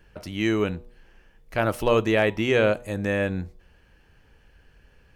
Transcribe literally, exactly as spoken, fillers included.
to you and kind of flowed the idea, and then